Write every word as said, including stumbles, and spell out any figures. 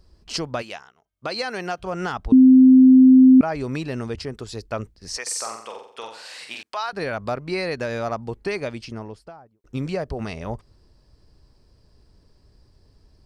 Baiano. Baiano è nato a Napoli nel febbraio millenovecentosessantotto. Il padre era barbiere ed aveva la bottega vicino allo stadio, in via Epomeo.